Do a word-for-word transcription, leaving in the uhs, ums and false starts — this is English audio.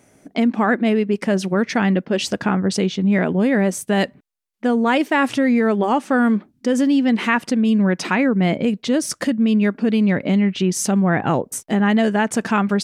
in part maybe because we're trying to push the conversation here at Lawyerist, that the life after your law firm doesn't even have to mean retirement. It just could mean you're putting your energy somewhere else. And I know that's a conversation